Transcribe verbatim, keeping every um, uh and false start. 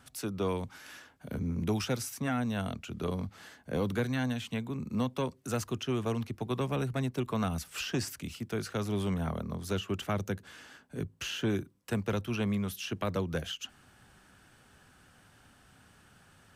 do, do uszerstniania, czy do odgarniania śniegu, no to zaskoczyły warunki pogodowe, ale chyba nie tylko nas, wszystkich i to jest chyba zrozumiałe. No, w zeszły czwartek przy temperaturze minus trzy padał deszcz.